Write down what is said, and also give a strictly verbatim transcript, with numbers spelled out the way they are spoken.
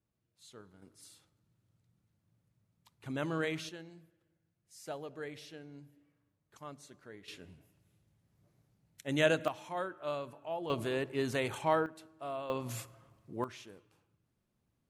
servants. Commemoration, celebration, consecration. And yet at the heart of all of it is a heart of worship.